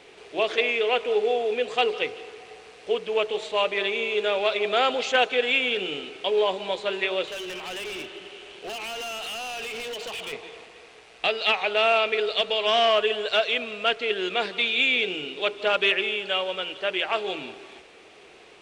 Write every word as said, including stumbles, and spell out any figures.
وخيرته من خلقه، قدوة الصابرين وإمام الشاكرين. اللهم صل وسلم عليه وعلى آله وصحبه الأعلام الأبرار الأئمة المهديين والتابعين ومن تبعهم